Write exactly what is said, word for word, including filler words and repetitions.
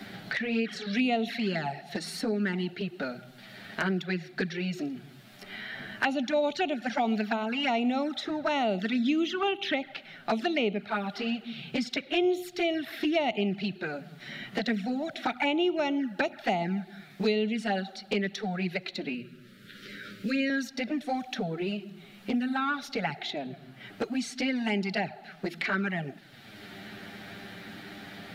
creates real fear for so many people, and with good reason. As a daughter of the Rhondda Valley, I know too well that a usual trick of the Labour Party is to instill fear in people that a vote for anyone but them will result in a Tory victory. Wales didn't vote Tory in the last election, but we still ended up with Cameron.